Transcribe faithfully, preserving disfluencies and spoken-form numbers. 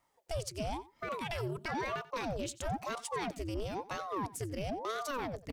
ಇತ್ತೀಚೆಗೆ ಹೊರಗಡೆ ಊಟ ಮಾಡಕ್ಕೆ ನಾನು ಎಷ್ಟೊಂದು ಖರ್ಚು ಮಾಡ್ತಿದ್ದೀನಿ ಅಂತ ಯೋಚಿಸಿದ್ರೆ ಬೇಜಾರಾಗುತ್ತೆ.